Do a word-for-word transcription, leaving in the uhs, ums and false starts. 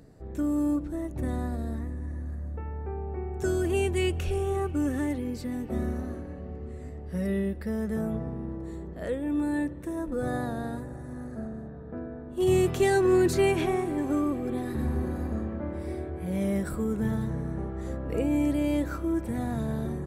तू बता, तू ही दिखे अब हर जगह, हर कदम हर मर्तबा। ये क्या मुझे है हो रहा है खुदा मेरे खुदा।